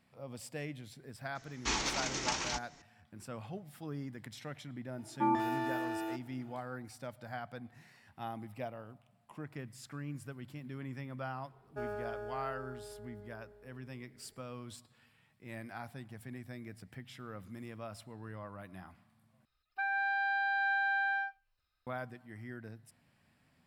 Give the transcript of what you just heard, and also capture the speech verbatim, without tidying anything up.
of a stage is, is happening. We're excited about that. And so hopefully the construction will be done soon. We've got all this A V wiring stuff to happen. Um, we've got our crooked screens that we can't do anything about. We've got wires. We've got everything exposed. And I think, if anything, it's a picture of many of us where we are right now. Glad that you're here to